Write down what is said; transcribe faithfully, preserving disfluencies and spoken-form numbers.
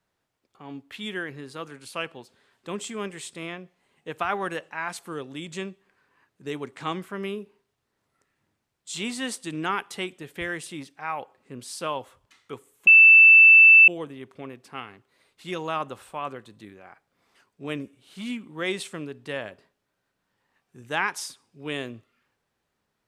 um, Peter and his other disciples, don't you understand? If I were to ask for a legion, they would come for me. Jesus did not take the Pharisees out himself before the appointed time. He allowed the Father to do that. When he raised from the dead, that's when